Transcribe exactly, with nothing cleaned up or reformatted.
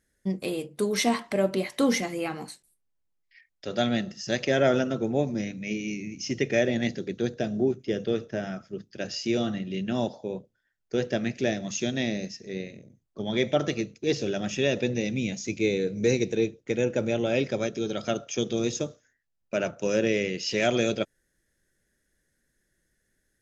eh, tuyas, propias tuyas, digamos. Totalmente. Sabes que ahora hablando con vos me, me hiciste caer en esto, que toda esta angustia, toda esta frustración, el enojo, toda esta mezcla de emociones, eh, como que hay partes que eso, la mayoría depende de mí, así que en vez de que tre- querer cambiarlo a él, capaz que tengo que trabajar yo todo eso para poder eh, llegarle de otra